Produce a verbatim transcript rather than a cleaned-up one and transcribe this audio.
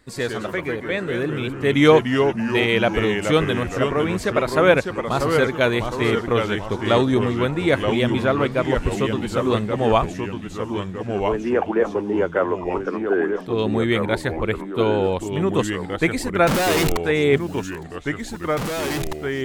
de Santa Fe, que depende del Ministerio de la Producción de nuestra provincia, para saber más acerca de este proyecto. Claudio, muy buen día. Julián Villalba y Carlos Pesotto te saludan. ¿Cómo va? Buen día, Julián. Buen día, Carlos. ¿Cómo están ustedes? Todo muy bien, gracias por estos minutos. ¿De qué se trata este... ¿De qué se trata este...